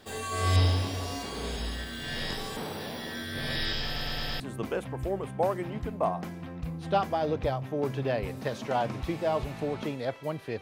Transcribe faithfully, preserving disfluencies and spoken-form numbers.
This is the best performance bargain you can buy. Stop by Lookout Ford today and test drive the two thousand fourteen F one fifty.